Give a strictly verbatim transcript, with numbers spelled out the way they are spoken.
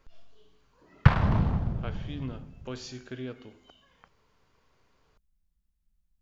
афина по секрету